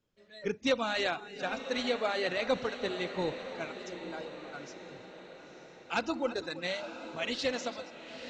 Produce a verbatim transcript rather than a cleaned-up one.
കൃത്യമായ ശാസ്ത്രീയമായ രേഖപ്പെടുത്തലിലേക്കോ കടന്നു ചെല്ലില്ല എന്നതാണ് സത്യം. അതുകൊണ്ട് തന്നെ മനുഷ്യനെ സംബന്ധിച്ച്